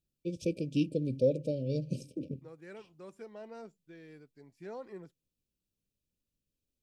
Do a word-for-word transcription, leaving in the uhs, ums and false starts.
El cheque aquí con mi torta, a ver. Nos dieron dos semanas de detención y nos